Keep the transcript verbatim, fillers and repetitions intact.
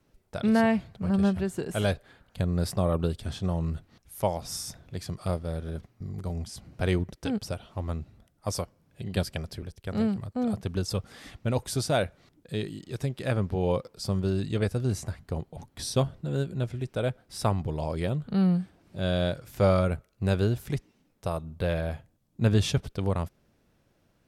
Där, liksom. Nej, nej kanske, men precis. Eller kan snarare bli kanske någon fas, liksom övergångsperiod, typ mm. så här. Ja, men alltså ganska naturligt kan jag mm. tänka mig att, mm. att det blir så. Men också så här, jag tänker även på, som vi, jag vet att vi snackade om också när vi, när vi flyttade, sambolagen. Mm. Eh, för när vi flyttade, när vi köpte våran